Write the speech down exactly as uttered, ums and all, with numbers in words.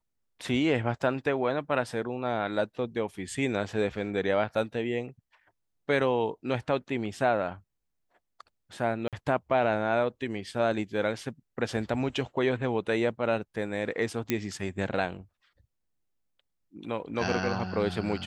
Sí, es bastante bueno para hacer una laptop de oficina, se defendería bastante bien, pero no está optimizada. O sea, no está para nada optimizada. Literal, se presentan muchos cuellos de botella para tener esos dieciséis de RAM. No, no creo que los aproveche Ah, mucho.